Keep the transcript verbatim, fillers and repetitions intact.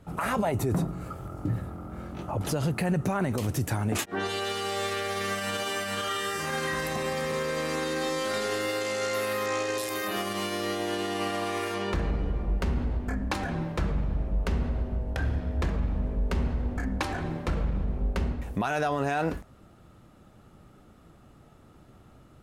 arbeitet. Hauptsache keine Panik auf der Titanic. Meine Damen und Herren,